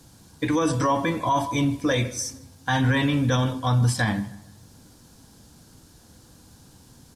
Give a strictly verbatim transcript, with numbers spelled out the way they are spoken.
It was dropping off in flakes and raining down on the sand.